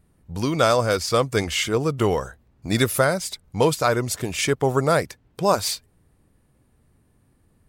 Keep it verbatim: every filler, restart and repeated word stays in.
Blue Nile has something she'll adore. Need it fast? Most items can ship overnight. Plus,